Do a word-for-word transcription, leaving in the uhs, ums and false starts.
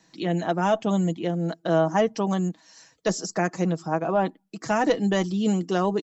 ihren Erwartungen, mit ihren äh, Haltungen. Das ist gar keine Frage. Aber gerade in Berlin, glaube